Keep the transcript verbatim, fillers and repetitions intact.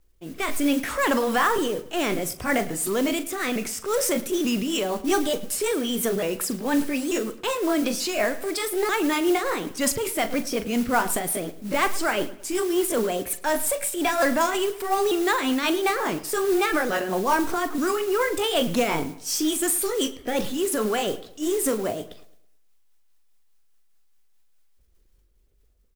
That's an incredible value. And as part of this limited time exclusive T V deal, you'll get two Easy Lakes, one for you and one to share for just nine ninety-nine. Just pay separate shipping and processing. That's right, two Easy Lakes, a sixty dollars value for only nine ninety-nine. So never let an alarm clock ruin your day again. She's asleep, but he's awake. Easy Wake.